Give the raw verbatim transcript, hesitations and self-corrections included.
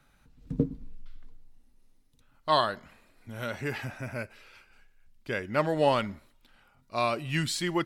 All right. Okay, number one, uh, you see what